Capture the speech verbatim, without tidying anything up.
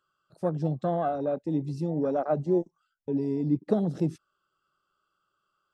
Chaque fois que j'entends à la télévision ou à la radio les les camps de réf